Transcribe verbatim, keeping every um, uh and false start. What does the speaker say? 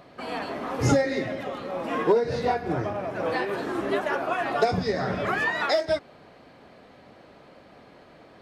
Seri, wewe jatu. Dapia.